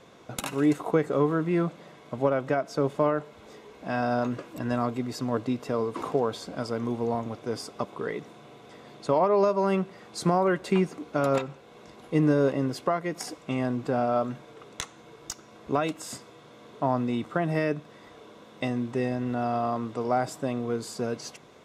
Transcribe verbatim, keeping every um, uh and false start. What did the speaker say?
A brief, quick overview of what I've got so far, um, and then I'll give you some more detail, of course, as I move along with this upgrade. So auto leveling, smaller teeth uh, in the in the sprockets, and um, lights on the print head, and then um, the last thing was uh, just